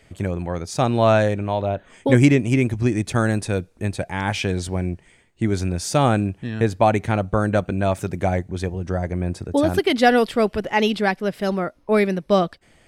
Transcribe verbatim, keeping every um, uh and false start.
you know, the more of the sunlight and all that. Well, you know, he didn't he didn't completely turn into into ashes when he was in the sun. Yeah. His body kind of burned up enough that the guy was able to drag him into the well, tent. Well, it's like a general trope with any Dracula film or, or even the book.